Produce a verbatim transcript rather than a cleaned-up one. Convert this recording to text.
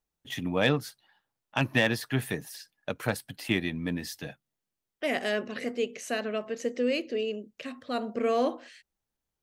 in Wales, and Nerys Griffiths, a Presbyterian minister. Ie, yeah, um, parchedig Sarah Roberts ydw i, dwi'n caplan bro.